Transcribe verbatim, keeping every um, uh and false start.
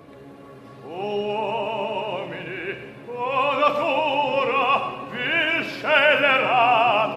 Uomini, o natura, vi sceglierà